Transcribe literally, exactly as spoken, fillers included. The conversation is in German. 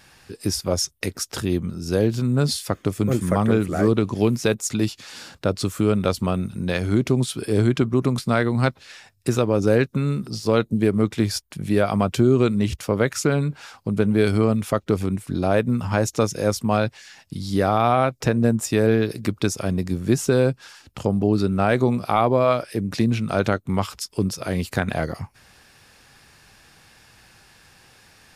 ist was extrem Seltenes. Faktor fünf Mangel würde grundsätzlich dazu führen, dass man eine Erhöhtungs, erhöhte Blutungsneigung hat. Ist aber selten, sollten wir möglichst wir Amateure nicht verwechseln. Und wenn wir hören, Faktor fünf leiden, heißt das erstmal, ja, tendenziell gibt es eine gewisse Thromboseneigung, aber im klinischen Alltag macht es uns eigentlich keinen Ärger.